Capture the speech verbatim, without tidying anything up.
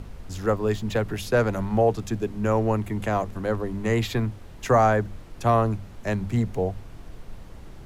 This is Revelation chapter seven, a multitude that no one can count, from every nation, tribe, tongue, and people.